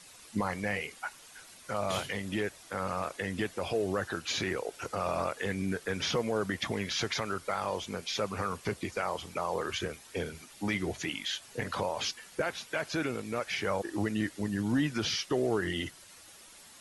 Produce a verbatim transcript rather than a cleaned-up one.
my name uh, and get uh, and get the whole record sealed uh, in in somewhere between six hundred thousand and seven hundred fifty thousand dollars in in legal fees and costs. That's that's it in a nutshell. When you when you read the story